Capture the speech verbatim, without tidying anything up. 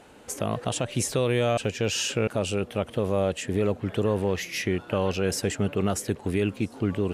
Ta nasza historia przecież każe traktować wielokulturowość, to, że jesteśmy tu na styku wielkich kultur.